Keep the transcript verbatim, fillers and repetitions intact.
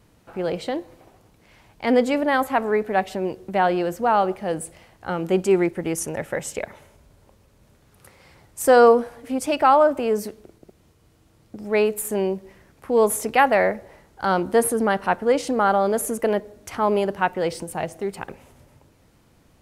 population. And the juveniles have a reproduction value as well because um, they do reproduce in their first year. So if you take all of these rates and pools together, um, this is my population model, and this is going to tell me the population size through time.